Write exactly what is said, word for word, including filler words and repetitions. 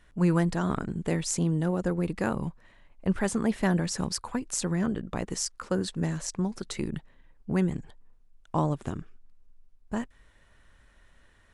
We went on. There seemed no other way to go, and presently found ourselves quite surrounded by this closed-massed multitude, women, all of them. But